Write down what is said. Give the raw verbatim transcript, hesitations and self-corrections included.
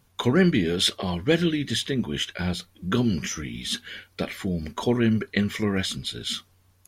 Corymbias are readily distinguished as "gum trees" that form corymb inflorescences.